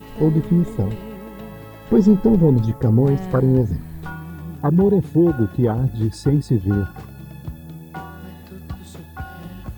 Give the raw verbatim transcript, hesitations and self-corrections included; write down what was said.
ou definição. Pois então vamos de Camões para um exemplo. Amor é fogo que arde sem se ver.